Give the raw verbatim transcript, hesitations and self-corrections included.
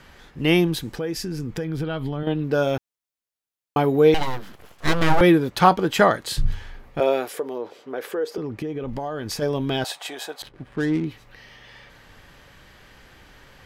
names and places and things that I've learned uh, my way on my way to the top of the charts. Uh, from a, my first little gig at a bar in Salem, Massachusetts, for free.